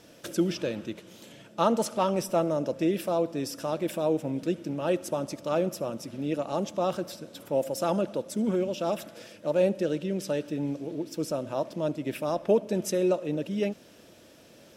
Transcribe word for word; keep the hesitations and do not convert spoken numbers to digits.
zuständig. Anders klang es dann an der T V des K G V vom dritten Mai zweitausenddreiundzwanzig. In ihrer Ansprache vor versammelter Zuhörerschaft erwähnte Regierungsrätin Susanne Hartmann die Gefahr potenzieller Energieengpässe